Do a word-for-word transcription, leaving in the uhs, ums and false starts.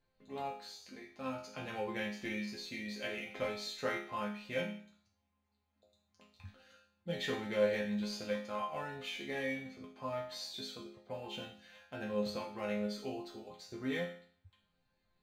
blocks, delete that, and then what we're going to do is just use a enclosed straight pipe here. Make sure we go ahead and just select our orange again for the pipes, just for the propulsion, and then we'll start running this all towards the rear.